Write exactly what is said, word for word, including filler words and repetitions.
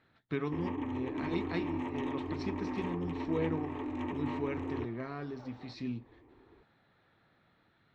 pero no, eh, hay, hay, eh, los presidentes tienen un fuero muy fuerte, legal, es difícil